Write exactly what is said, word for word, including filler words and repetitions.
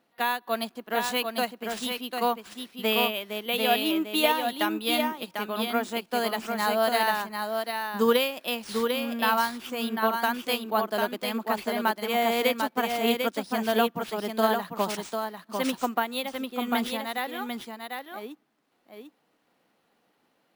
acá con este proyecto, con este específico, proyecto específico de, de ley de, Olimpia, de ley y también, y este, también con un proyecto, este, de, la senadora, de la senadora Duré es Duré un avance es importante en cuanto a lo que tenemos que hacer en materia de derechos para seguir protegiéndolos por sobre todas las cosas. No sé, mis compañeras, mis compañeras, ¿quieren mencionar algo? ¿Edith? ¿Edith?